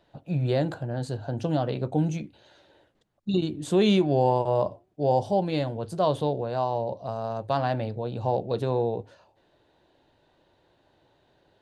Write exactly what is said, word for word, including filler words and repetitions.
语言可能是很重要的一个工具。所以，所以我我后面我知道说我要呃搬来美国以后，我就